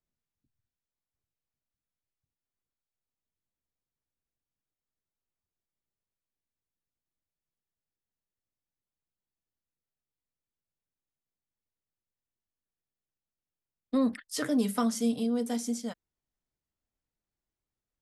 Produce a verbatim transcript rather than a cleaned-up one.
嗯，这个你放心，因为在新西兰。